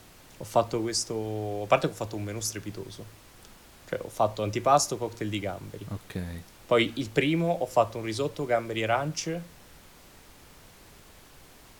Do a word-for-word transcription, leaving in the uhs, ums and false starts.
Ho fatto questo, a parte che ho fatto un menù strepitoso, cioè ho fatto antipasto, cocktail di gamberi. Ok. Poi il primo ho fatto un risotto gamberi e ranch